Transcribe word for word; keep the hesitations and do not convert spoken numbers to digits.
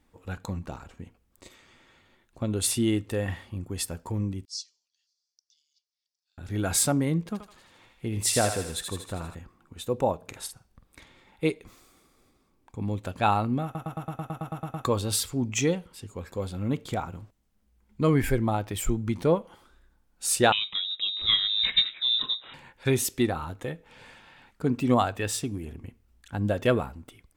raccontarvi. Quando siete in questa condizione di rilassamento, iniziate ad ascoltare questo podcast e con molta calma, cosa sfugge, se qualcosa non è chiaro, non vi fermate subito, siate, respirate, continuate a seguirmi, andate avanti